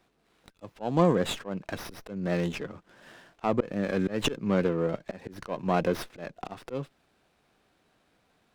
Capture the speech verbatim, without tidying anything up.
A former restaurant assistant manager harbored an alleged murderer at his godmother's flat after